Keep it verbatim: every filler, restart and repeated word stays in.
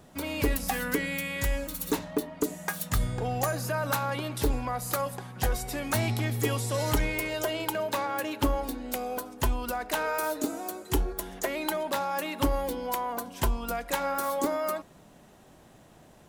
Me, is it real? Or was I lying to myself just to make it feel so real? Ain't nobody gon' love you like I love you. Ain't nobody gon' want you like I want.